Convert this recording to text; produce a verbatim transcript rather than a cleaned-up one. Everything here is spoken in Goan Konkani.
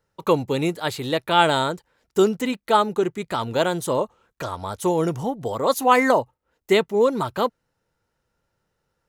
कंपनींत आशिल्ल्या काळांत तंत्रीक काम करपी कामगारांचो कामाचो अणभव बरोच वाडलो तें पळोवन म्हाका